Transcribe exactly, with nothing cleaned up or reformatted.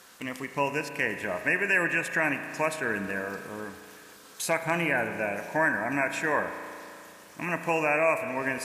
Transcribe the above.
And if we pull this cage off, maybe they were just trying to cluster in there or suck honey out of that, a corner, I'm not sure. I'm going to pull that off and we're going to